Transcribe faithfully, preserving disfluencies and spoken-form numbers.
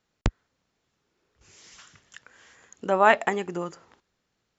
давай анекдот